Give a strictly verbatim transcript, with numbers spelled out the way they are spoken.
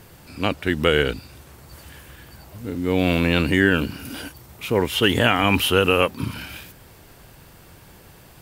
Not too bad. We'll go on in here and sort of see how I'm set up.